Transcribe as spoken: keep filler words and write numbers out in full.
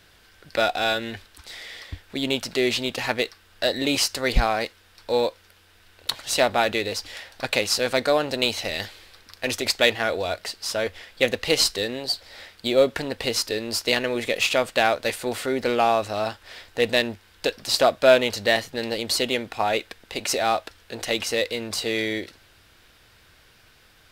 but um, what you need to do is you need to have it at least three high, or see how bad I do this. Okay, so if I go underneath here, I'll just explain how it works. So you have the pistons, you open the pistons, the animals get shoved out, they fall through the lava, they then d start burning to death, and then the obsidian pipe picks it up and takes it into